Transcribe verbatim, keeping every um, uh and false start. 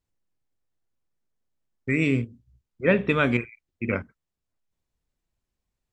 Sí, mirá el tema que... Mira,